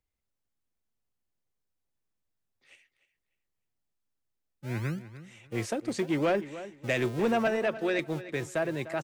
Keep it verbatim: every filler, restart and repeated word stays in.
Ujú. Exacto, sí que igual de alguna manera puede compensar en el caso